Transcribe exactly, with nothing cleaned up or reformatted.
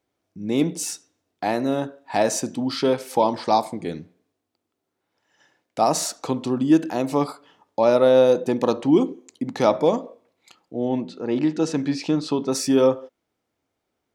Nehmt eine heiße Dusche vorm Schlafengehen. Das kontrolliert einfach eure Temperatur im Körper und regelt das ein bisschen so, dass ihr